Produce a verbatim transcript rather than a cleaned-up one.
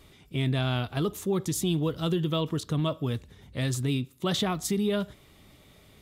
And uh, I look forward to seeing what other developers come up with as they flesh out Cydia.